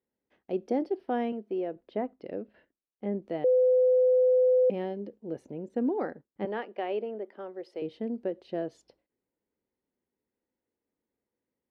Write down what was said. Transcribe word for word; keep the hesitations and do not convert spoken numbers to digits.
identifying the objective, and then and listening some more. And not guiding the conversation, but just